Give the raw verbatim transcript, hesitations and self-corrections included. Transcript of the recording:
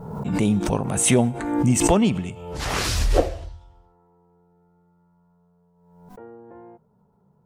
de información disponible.